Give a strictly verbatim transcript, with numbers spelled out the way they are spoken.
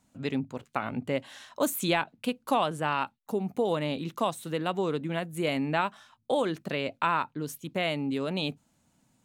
davvero importante, ossia che cosa compone il costo del lavoro di un'azienda oltre allo stipendio netto